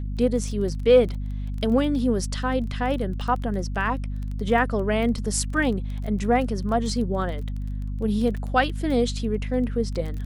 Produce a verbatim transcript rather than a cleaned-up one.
did as he was bid, and when he was tied tight and popped on his back, the jackal ran to the spring and drank as much as he wanted. When he had quite finished, he returned to his den.